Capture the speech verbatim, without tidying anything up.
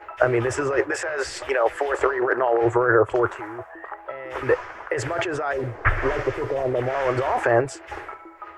I mean, this is like, this has, you know, four three written all over it, or four two, and as much as I like to pick on the Marlins offense,